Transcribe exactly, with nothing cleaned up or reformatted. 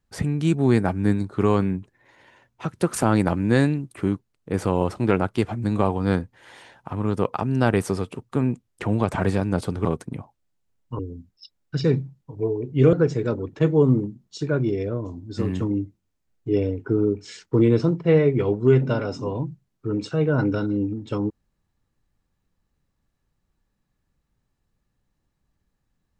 생기부에 남는 그런 학적 사항이 남는 교육에서 성적을 낮게 받는 거하고는 아무래도 앞날에 있어서 조금 경우가 다르지 않나 저는 그러거든요. 어, 사실, 뭐, 이런 걸 제가 못 해본 시각이에요. 그래서 음, 좀, 예, 그, 본인의 선택 여부에 따라서 그런 차이가 난다는 점,